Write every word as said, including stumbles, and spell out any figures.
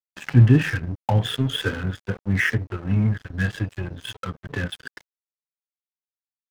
Tradition also says that we should believe the messages of the desert.